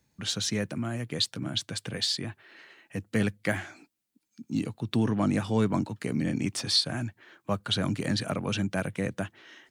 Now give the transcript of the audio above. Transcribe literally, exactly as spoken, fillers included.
sietämään ja kestämään sitä stressiä. Että pelkkä joku turvan ja hoivan kokeminen itsessään, vaikka se onkin ensiarvoisen tärkeää,